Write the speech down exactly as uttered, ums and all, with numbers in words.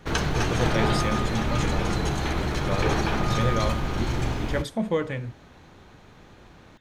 Os hotéis do centro são muito bons demais. Então, bem legal. E tivemos conforto ainda.